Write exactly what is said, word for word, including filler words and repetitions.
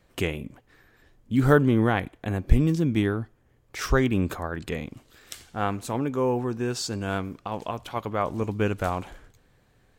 game. You heard me right. An Opinions and Beer trading card game. Um, so I'm going to go over this, and um, I'll, I'll talk about a little bit about